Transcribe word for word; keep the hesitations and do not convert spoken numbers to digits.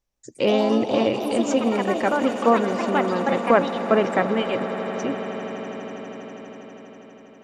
El, eh, el signo es de Capricornio, si no mal recuerdo, por el carnero, ¿sí?